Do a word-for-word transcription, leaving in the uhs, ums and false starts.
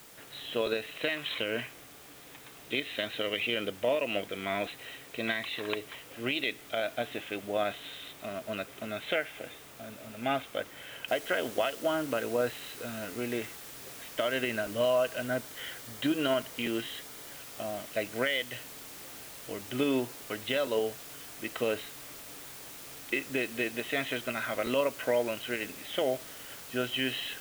So the sensor, this sensor over here in the bottom of the mouse, can actually read it uh, as if it was uh, on, a, on a surface, on, on the mouse pad. I tried white one, but it was uh, really stuttering a lot, and I do not use uh, like red or blue or yellow, because it, the, the, the sensor is going to have a lot of problems reading it. So just use